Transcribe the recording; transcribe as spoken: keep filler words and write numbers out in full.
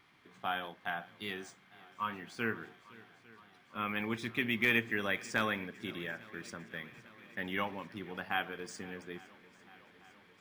the file path is on your server. Um, and which it could be good if you're like selling the P D F or something, and you don't want people to have it as soon as they